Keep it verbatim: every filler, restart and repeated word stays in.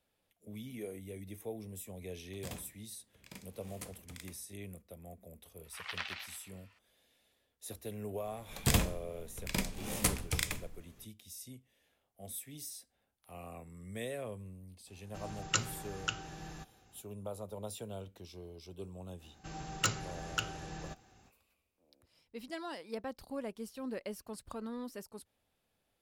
Oui, euh, il y a eu des fois où je me suis engagé en Suisse, notamment contre l'U D C, notamment contre certaines pétitions, certaines lois, euh, certains décisions de changer la politique ici en Suisse. Euh, mais euh, c'est généralement plus euh, sur une base internationale que je, je donne mon avis. Euh, voilà. Mais finalement, il n'y a pas trop la question de est-ce qu'on se prononce, est-ce qu'on se